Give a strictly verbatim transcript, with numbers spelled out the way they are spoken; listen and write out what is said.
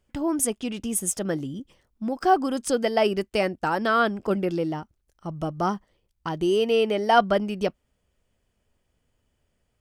Home security ಸಿಸ್ಟಮಲ್ಲಿ ಮುಖ ಗುರುತ್ಸೋದೆಲ್ಲ ಇರುತ್ತೆ ಅಂತ ನಾನ್ ಅನ್ಕೊಂಡಿರ್ಲಿಲ್ಲ. ಅಬ್ಬಬ್ಬಾ! ಅದೇನೇನೆಲ್ಲ ಬಂದಿದ್ಯಪ್ಪಾ!